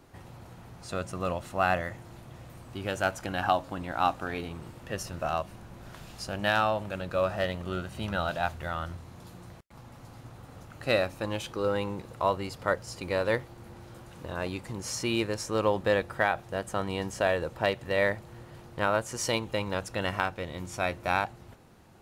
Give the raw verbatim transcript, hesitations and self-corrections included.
so it's a little flatter, because that's going to help when you're operating piston valve. So now I'm going to go ahead and glue the female adapter on. Okay, I finished gluing all these parts together. Now you can see this little bit of crap that's on the inside of the pipe there. Now that's the same thing that's going to happen inside that.